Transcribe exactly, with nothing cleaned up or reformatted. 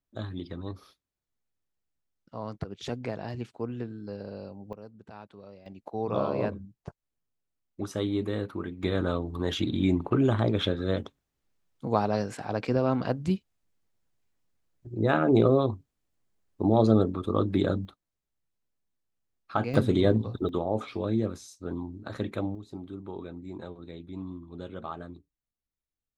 اهلي كمان. اه، انت بتشجع الاهلي في كل المباريات بتاعته بقى، يعني كورة اه، يد. وسيدات ورجالة وناشئين كل حاجة شغال. وعلى على كده بقى مأدي. يعني اه، في معظم البطولات بيأدوا. حتى في جامد اليد والله. كانوا ضعاف شوية، بس من آخر كام موسم دول بقوا جامدين أوي، جايبين مدرب عالمي.